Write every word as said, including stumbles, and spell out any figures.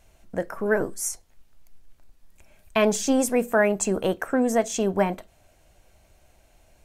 the cruise. And she's referring to a cruise that she went